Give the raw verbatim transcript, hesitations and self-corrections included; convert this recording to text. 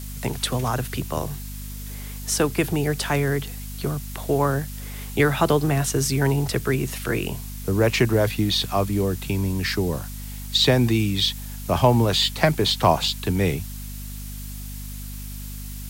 I think, to a lot of people. So give me your tired, your poor, your huddled masses yearning to breathe free. The wretched refuse of your teeming shore. Send these, the homeless tempest-tossed, to me.